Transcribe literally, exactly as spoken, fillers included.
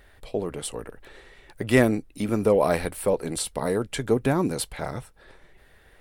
bipolar disorder. Again, even though I had felt inspired to go down this path,